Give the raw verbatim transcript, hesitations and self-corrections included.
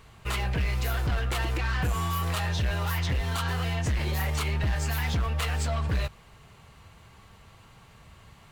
Мне придет только коронка, жвачка на лыск. Я тебя с ножом перцовкой.